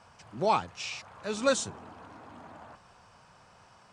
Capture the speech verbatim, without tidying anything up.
Watch as listen.